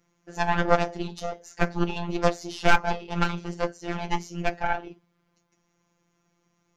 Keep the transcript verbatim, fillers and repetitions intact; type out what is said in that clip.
Casa lavoratrice, scatolini, diversi scioperi e manifestazioni dei sindacali.